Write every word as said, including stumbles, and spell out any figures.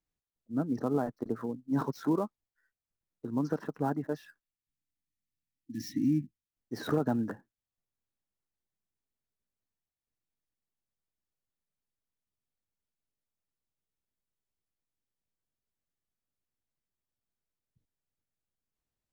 تمام، يطلع التليفون ياخد صورة. المنظر شكله عادي فشخ، بس ايه، الصورة جامدة.